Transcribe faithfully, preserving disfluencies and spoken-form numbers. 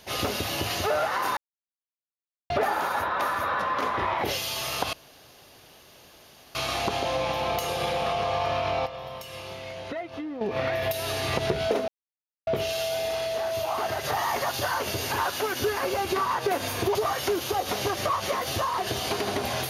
Thank you! Everything you got, what you say, the fucking